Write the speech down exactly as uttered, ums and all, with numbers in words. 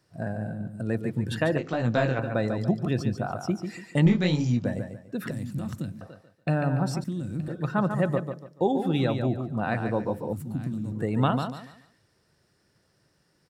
Uh, en levert ik een bescheiden kleine bijdrage bij jouw boekpresentatie. En nu ben je hier bij De Vrije Gedachte. Uh, hartstikke leuk. We gaan het hebben over jouw boek, maar eigenlijk ook over overkoepelende thema's.